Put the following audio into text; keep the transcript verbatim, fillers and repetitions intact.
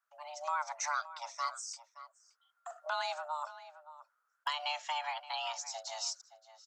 But he's more of a drunk, if that's believable. My new favorite thing is to just